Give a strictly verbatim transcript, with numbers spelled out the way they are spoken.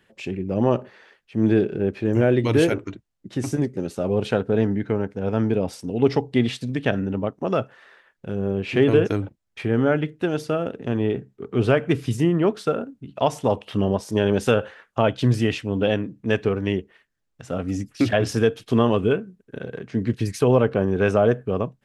bir şekilde. Ama şimdi e, Premier Barış Lig'de Alper. kesinlikle mesela Barış Alper en büyük örneklerden biri aslında. O da çok geliştirdi kendini, bakma da. E, Tabii şeyde tabii. Premier Lig'de mesela yani özellikle fiziğin yoksa asla tutunamazsın. Yani mesela Hakim Ziyech bunun da en net örneği. Mesela fizik Chelsea'de tutunamadı. E, çünkü fiziksel olarak hani rezalet bir adam.